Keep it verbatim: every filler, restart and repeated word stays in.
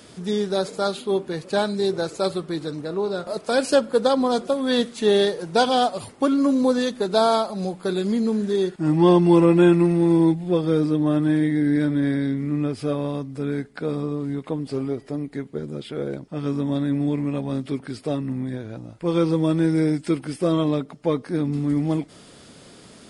دي د تاسو پہچان دي د تاسو پیژنګلو ده. طاهر صاحب کدا مراتب وي چې دغه خپل نوم دی کدا مکلمی نوم دی؟ ما مورنه نوم په زمانه یعنی نو سوا درک یو کوم څل تن کې پیدا شوم. هغه زمانه مور مې باندې ترکستان نوم یې غلا. په زمانه د ترکستان علاقه پاک یو ملک